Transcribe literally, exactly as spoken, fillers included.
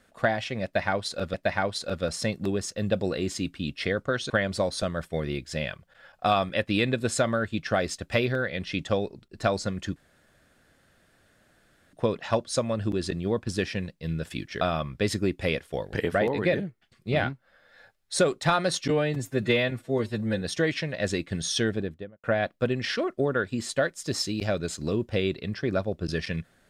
crashing at the house of at the house of a Saint Louis N double A C P chairperson, crams all summer for the exam. Um, at the end of the summer, he tries to pay her, and she told tells him to, quote, help someone who is in your position in the future. Um, basically, pay it forward. Pay it right? forward, Again, yeah. yeah. Mm-hmm. So Thomas joins the Danforth administration as a conservative Democrat, but in short order, he starts to see how this low-paid entry-level position